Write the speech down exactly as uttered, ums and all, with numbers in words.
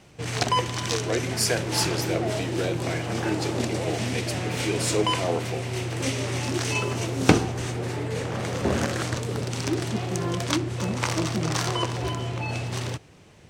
Writing sentences that will be read by hundreds of people makes me feel so powerful.